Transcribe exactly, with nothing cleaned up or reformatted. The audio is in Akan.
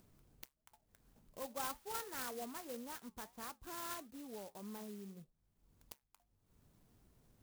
Oguafoɔ na wɔma yɛnya mpataa paa di wɔ ɔman yi mu.